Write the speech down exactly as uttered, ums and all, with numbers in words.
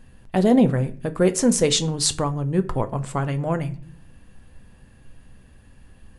At any rate, a great sensation was sprung on Newport on Friday morning.